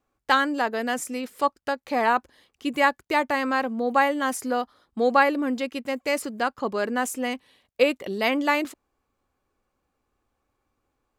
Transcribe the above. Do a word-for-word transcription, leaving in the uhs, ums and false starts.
तान लागनासली फकत खेळाप कित्याक त्या टायमार मोबायल नासलो मोबायल म्हणजे कितें तें सुद्दां खबर नासलें एक लॅन्डलायन